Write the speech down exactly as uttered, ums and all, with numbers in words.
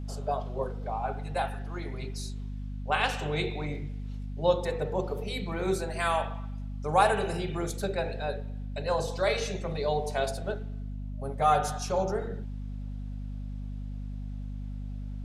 about the Word of God. We did that for three weeks. Last week, we looked at the book of Hebrews and how the writer to the Hebrews took an, a, an illustration from the Old Testament when God's children